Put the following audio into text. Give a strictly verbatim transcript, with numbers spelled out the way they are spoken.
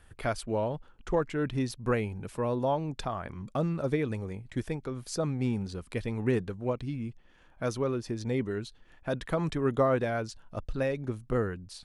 Caswall tortured his brain for a long time, unavailingly, to think of some means of getting rid of what he, as well as his neighbors, had come to regard as a plague of birds.